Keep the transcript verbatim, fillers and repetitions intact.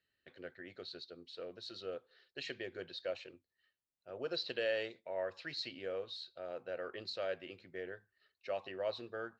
semiconductor ecosystem. So this is a this should be a good discussion. Uh, with us today are three C E Os uh, that are inside the incubator: Jyoti Rosenberg,